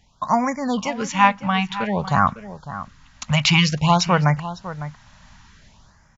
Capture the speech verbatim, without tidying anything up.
The only thing they did was hack my Twitter account. They changed the password, and I